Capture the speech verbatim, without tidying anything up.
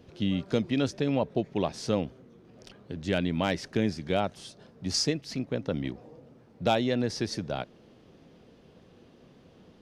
que Campinas tem uma população de animais, cães e gatos, de cento e cinquenta mil. Daí a necessidade.